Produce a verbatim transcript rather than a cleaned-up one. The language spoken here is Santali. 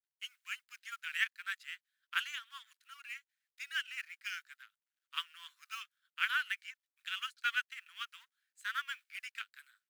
ᱤᱧ ᱵᱟᱹᱧ ᱯᱟᱹᱛᱭᱟᱹᱣ ᱫᱟᱲᱮᱭᱟᱜ ᱠᱟᱱᱟ ᱡᱮ ᱟᱞᱮ ᱟᱢᱟᱜ ᱩᱛᱱᱟᱹᱣ ᱨᱮ ᱛᱤᱱᱟᱹᱜ ᱞᱮ ᱨᱤᱠᱟᱹ ᱟᱠᱟᱫᱟ᱾ ᱟᱢ ᱱᱚᱣᱟ ᱦᱩᱫᱟᱹ ᱟᱲᱟᱜ ᱞᱟᱹᱜᱤᱫ ᱜᱟᱞᱚᱪ ᱛᱟᱞᱟᱛᱮ ᱱᱚᱣᱟ ᱫᱚ ᱥᱟᱱᱟᱢᱮᱢ ᱜᱤᱰᱤ ᱠᱟᱜ ᱠᱟᱱᱟ᱾